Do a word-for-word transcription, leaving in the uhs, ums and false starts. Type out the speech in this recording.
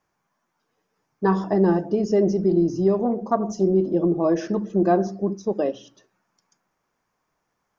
Nach einer Desensibilisierung kommt sie mit ihrem Heuschnupfen ganz gut zurecht.